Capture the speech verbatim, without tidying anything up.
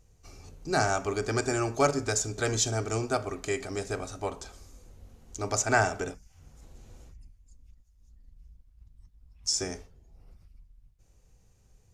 Nada, porque te meten en un cuarto y te hacen tres millones de preguntas por qué cambiaste de pasaporte. No pasa nada, pero... Sí.